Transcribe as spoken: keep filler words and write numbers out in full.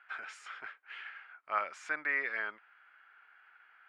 uh, Cindy and